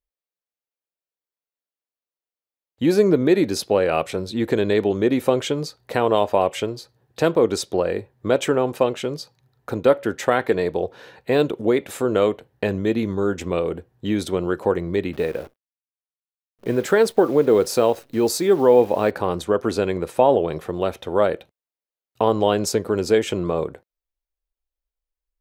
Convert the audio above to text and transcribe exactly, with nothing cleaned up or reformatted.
Using the MIDI display options, you can enable MIDI functions, count-off options, tempo display, metronome functions, conductor track enable, and wait for note and MIDI merge mode used when recording MIDI data. In the transport window itself, you'll see a row of icons representing the following from left to right. Online synchronization mode,